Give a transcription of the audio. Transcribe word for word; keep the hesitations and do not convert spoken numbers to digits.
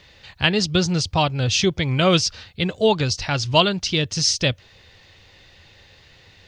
And his business partner, Shuping Nose, in August has volunteered to step